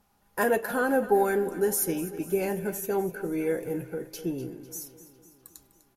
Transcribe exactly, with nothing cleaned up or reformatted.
Ancona-born Lisi began her film career in her teens.